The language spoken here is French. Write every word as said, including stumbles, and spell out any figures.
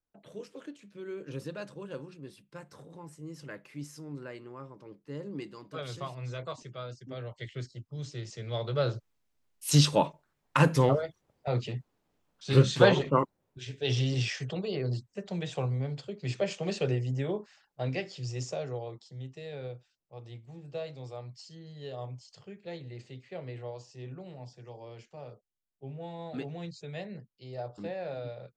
Trop, je pense que tu peux le. Je sais pas trop, j'avoue, je me suis pas trop renseigné sur la cuisson de l'ail noir en tant que tel, mais dans Ouais, Top mais Chef. enfin, on est d'accord, c'est pas, c'est pas genre quelque chose qui pousse et c'est noir de base. Si, je crois. Ah Attends, ouais? Ah, ok. Je, je je sais pas, pense, j'ai- hein. j'ai- j'ai- je suis tombé, on est peut-être tombé sur le même truc, mais je sais pas, je suis tombé sur des vidéos, un gars qui faisait ça, genre, qui mettait euh, genre des gousses d'ail dans un petit, un petit truc, là, il les fait cuire, mais genre, c'est long, hein, c'est genre, euh, je sais pas, au moins, au Mais moins une semaine, et après, euh,